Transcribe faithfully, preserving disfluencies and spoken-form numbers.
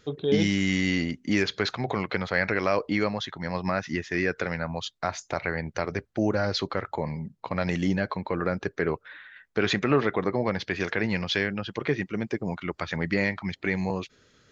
Ok. Y, y después como con lo que nos habían regalado íbamos y comíamos más y ese día terminamos hasta reventar de pura azúcar con, con anilina, con colorante, pero, pero siempre lo recuerdo como con especial cariño, no sé, no sé por qué, simplemente como que lo pasé muy bien con mis primos,